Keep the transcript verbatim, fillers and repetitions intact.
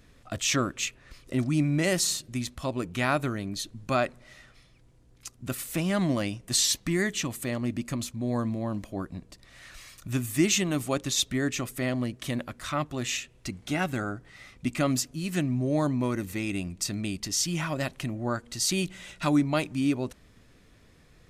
a church. And we miss these public gatherings, but the family, the spiritual family, becomes more and more important. The vision of what the spiritual family can accomplish together becomes even more motivating to me, to see how that can work, to see how we might be able to